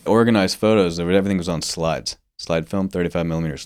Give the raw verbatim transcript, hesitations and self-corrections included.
organized photos. Everything was on slides, slide film, thirty-five millimeter